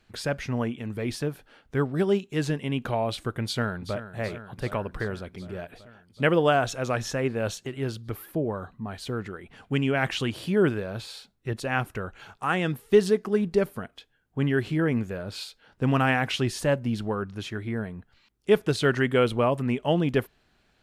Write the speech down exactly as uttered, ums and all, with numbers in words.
exceptionally invasive, there really isn't any cause for concern. But concern, hey, concern, I'll take concern, all the prayers concern, I can concern, get. Concern, Nevertheless, as I say this, it is before my surgery. When you actually hear this, it's after. I am physically different when you're hearing this than when I actually said these words that you're hearing. If the surgery goes well, then the only difference